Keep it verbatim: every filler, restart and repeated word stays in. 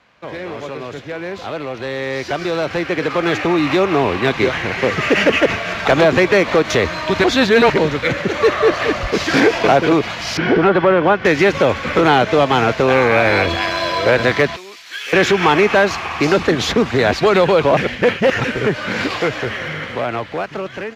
No, no, son los especiales. A ver, los de cambio de aceite que te pones tú y yo, no, Iñaki. Cambio de aceite de coche. Tú te poses el ojo. Ah, tú, tú no te pones guantes y esto. Tú nada, tú a mano, tú. Eh, es que tú eres un manitas y no te ensucias. Bueno, bueno. Bueno, cuatro treinta.